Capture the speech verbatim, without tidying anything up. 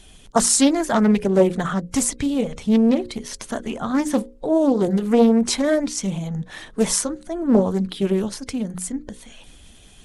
As soon as Anna Mikhalovna had disappeared, he noticed that the eyes of all in the room turned to him with something more than curiosity and sympathy.